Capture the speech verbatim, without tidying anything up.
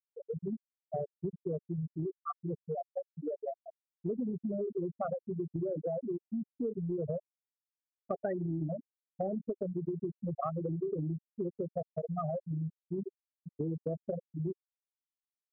को आगे से आकर किया जाता है, लेकिन इसमें एक तरह की जो दिया जाए किसके लिए है पता ही नहीं है, कौन से कैंडिडेट इसमें भाग लेंगे, करना है, दफ्तर